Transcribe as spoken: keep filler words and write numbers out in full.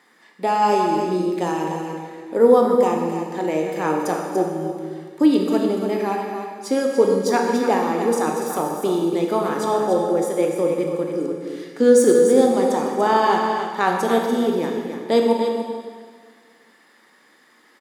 ได้มีการร่วมกันแถลงข่าวจับกลุ่มผู้หญิงคนหนึ่งนะคะชื่อคุณชลิดาอายุสามสิบสองปีในข้อหาฉ้อโกงโดยแสดงตนเป็นคนอื่นคือสืบเนื่องมาจากว่าทางเจ้าหน้าที่เนี่ยได้พบ